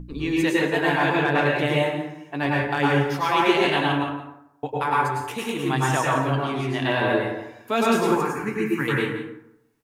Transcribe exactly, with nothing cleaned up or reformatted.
use it, and then I went back again, and I, I tried it, and I'm, well, I was kicking myself for not using it earlier. First of all, it's completely free.